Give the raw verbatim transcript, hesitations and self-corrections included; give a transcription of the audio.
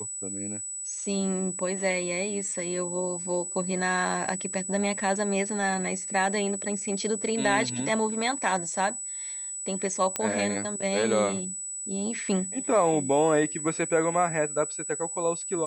também, né? Sim, pois é, e é isso. Aí eu vou, vou correr na, aqui perto da minha casa mesmo, na, na estrada, indo para em sentido Trindade, que Uhum. é movimentado, sabe? Tem pessoal correndo É, melhor. também, e, e enfim. Então, o bom aí é que você pega uma reta, dá pra você até calcular os quilômetros